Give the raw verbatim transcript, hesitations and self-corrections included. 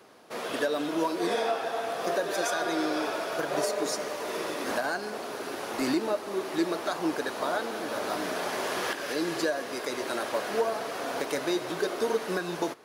Di dalam ruang ini kita bisa saling berdiskusi, dan di lima puluh lima tahun ke depan dalam Renja G K I di Tanah Papua, P K B juga turut membebani